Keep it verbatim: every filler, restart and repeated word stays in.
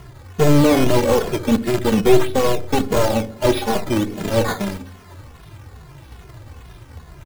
Young men may also compete in baseball, football, ice hockey, and wrestling.